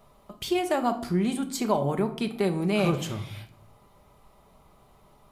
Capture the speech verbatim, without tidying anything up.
피해자가 분리 조치가 어렵기 때문에 그렇죠.